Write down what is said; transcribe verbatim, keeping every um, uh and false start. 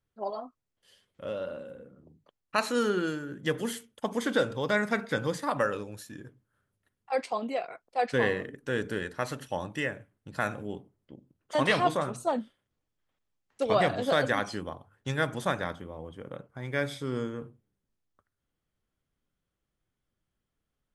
好了，呃，它是也不是它不是枕头，但是它是枕头下边儿的东西。它是床垫儿，它是对床，对对，它是床垫。你看我床垫不但它不算，算，对，床垫不算它它家具吧？应该不算家具吧？我觉得它应该是